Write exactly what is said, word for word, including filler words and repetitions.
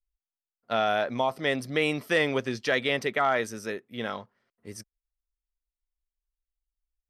Uh, Mothman's main thing with his gigantic eyes is that, you know, his